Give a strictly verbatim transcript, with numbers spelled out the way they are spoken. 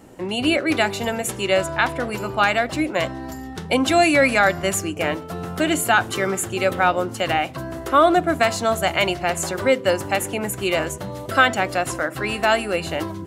Immediate reduction of mosquitoes after we've applied our treatment. Enjoy your yard this weekend. Put a stop to your mosquito problem today. Call on the professionals at AnyPest to rid those pesky mosquitoes. Contact us for a free evaluation.